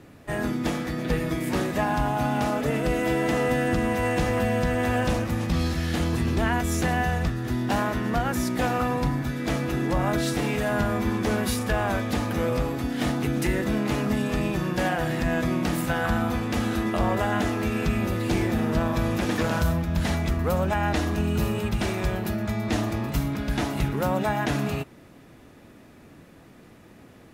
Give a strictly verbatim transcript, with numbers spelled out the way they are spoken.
All I need